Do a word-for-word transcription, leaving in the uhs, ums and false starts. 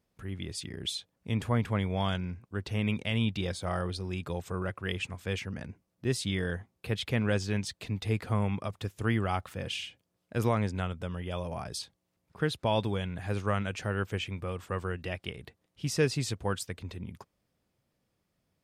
previous years. In twenty twenty-one, retaining any D S R was illegal for recreational fishermen. This year, Ketchikan residents can take home up to three rockfish, as long as none of them are yellow eyes. Chris Baldwin has run a charter fishing boat for over a decade. He says he supports the continued